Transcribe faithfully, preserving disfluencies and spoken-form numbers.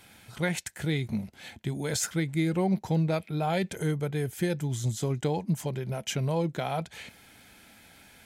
Recht kriegen. Die U S-Regierung kundert Leid über die viertausend Soldaten von der Nationalgarde,